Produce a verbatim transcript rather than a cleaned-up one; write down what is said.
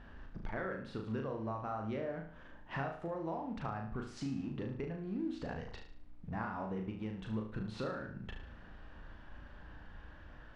The parents of little La Valliere have for a long time perceived and been amused at it. Now they begin to look concerned.